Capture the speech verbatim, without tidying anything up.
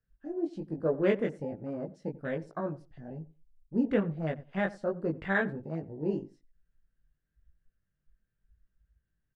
I wish you could go with us, Aunt Madge, said Grace, almost pouting. We don't have half so good times with Aunt Louise.